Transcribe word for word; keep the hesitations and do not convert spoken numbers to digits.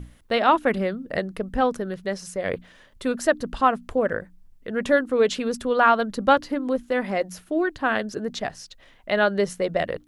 They offered him, and compelled him if necessary, to accept a pot of porter, in return for which he was to allow them to butt him with their heads four times in the chest, and on this they betted.